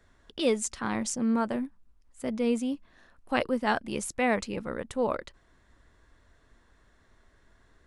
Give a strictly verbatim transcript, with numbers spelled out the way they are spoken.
"He is tiresome, Mother," said Daisy, quite without the asperity of a retort.